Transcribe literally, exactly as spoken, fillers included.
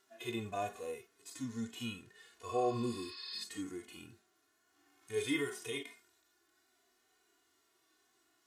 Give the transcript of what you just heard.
hitting byplay. It's too routine. The whole movie is too routine. There's Ebert's take.